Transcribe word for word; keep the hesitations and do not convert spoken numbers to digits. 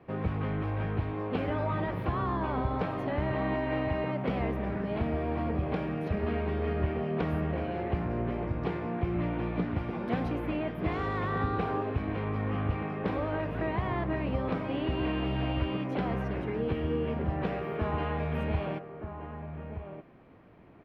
You don't want to falter, there's no minute to spare. Don't you see it's now, or forever you'll be just a dreamer.